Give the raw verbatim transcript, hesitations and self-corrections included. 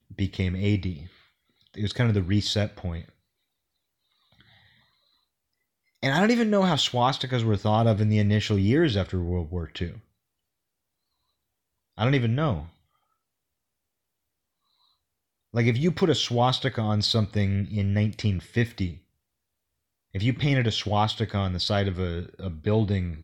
became A D. It was kind of the reset point. And I don't even know how swastikas were thought of in the initial years after World War Two. I don't even know. Like, if you put a swastika on something in nineteen fifty, if you painted a swastika on the side of a, a building